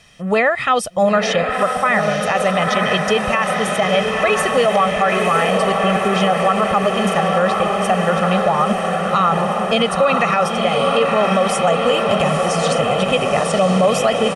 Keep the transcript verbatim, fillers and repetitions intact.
Warehouse ownership requirements, as I mentioned, it did pass the Senate basically along party lines with the inclusion of one Republican senator, State Senator Tony Hwang, um, and it's going to the House today. It will most likely, again, this is just an educated guess, it'll most likely